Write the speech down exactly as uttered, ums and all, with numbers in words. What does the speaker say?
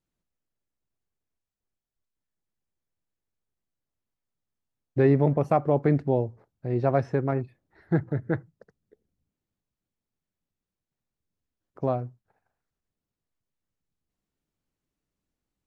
Daí vão passar para o paintball. Aí já vai ser mais claro.